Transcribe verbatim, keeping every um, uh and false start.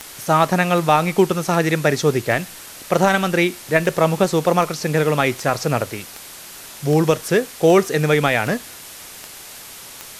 സാധനങ്ങൾ വാങ്ങിക്കൂട്ടുന്ന സാഹചര്യം പരിശോധിക്കാൻ പ്രധാനമന്ത്രി രണ്ട് പ്രമുഖ സൂപ്പർമാർക്കറ്റ് ശൃംഖലകളുമായി ചർച്ച നടത്തി. Woolworths, calls എന്നിവയുമായാണ്